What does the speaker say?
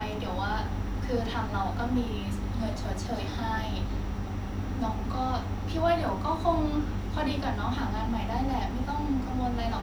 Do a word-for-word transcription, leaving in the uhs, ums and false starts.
เดี๋ยวว่าคือทางเราก็มีเงินชดเชยให้น้องก็พี่ว่าเดี๋ยวก็คงพอดีกับน้องหางานใหม่ได้แหละไม่ต้องกังวลอะไรหรอก